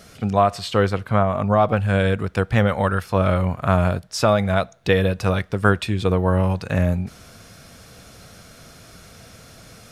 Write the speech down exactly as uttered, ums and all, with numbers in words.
been lots of stories that have come out on Robinhood with their payment order flow, uh, selling that data to like the Virtus of the world. And